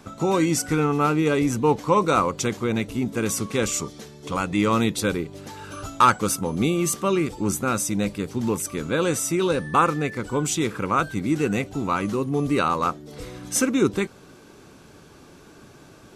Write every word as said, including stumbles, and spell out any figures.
Ko iskreno navija i zbog koga očekuje neki interes u kešu? Kladioničari. Ako smo mi ispali, uz nas i neke fudbalske vele sile, bar neka komšije Hrvati vide neku vajdu od mundijala. Srbiju tek